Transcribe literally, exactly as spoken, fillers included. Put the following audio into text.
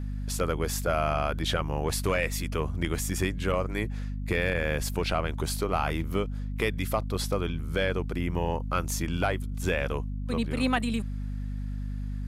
è stata questa, diciamo, questo esito di questi sei giorni che sfociava in questo live, che è di fatto stato il vero primo, anzi il live zero. Quindi proprio. prima di